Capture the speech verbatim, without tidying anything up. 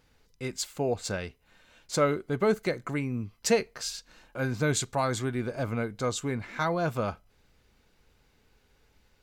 it's Forte. So they both get green ticks, and there's no surprise really that Evernote does win. However,